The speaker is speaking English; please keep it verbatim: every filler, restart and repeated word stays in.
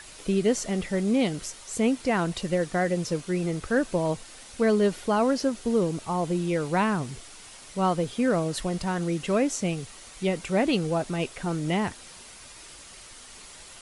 Thetis and her nymphs sank down to their gardens of green and purple, where live flowers of bloom all the year round, while the heroes went on rejoicing, yet dreading what might come next.